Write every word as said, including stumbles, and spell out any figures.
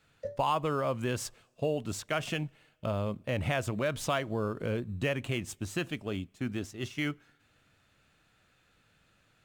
father of this whole discussion, uh, and has a website where uh, dedicated specifically to this issue.